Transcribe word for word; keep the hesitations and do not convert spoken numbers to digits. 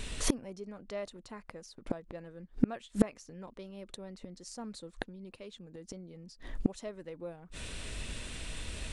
I think they did not dare to attack us, replied Glenarvan, much vexed at not being able to enter into some sort of communication with those Indians, whatever they were.